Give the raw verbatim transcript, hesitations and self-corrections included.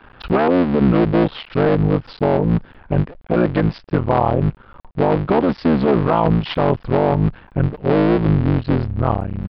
swell the noble strain with song and elegance divine, while goddesses around shall throng, and all the Muses nine.